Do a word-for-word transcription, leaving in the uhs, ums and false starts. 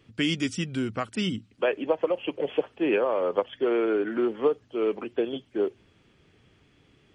pays décide de partir. Ben, il va falloir se concerter, hein, parce que le vote britannique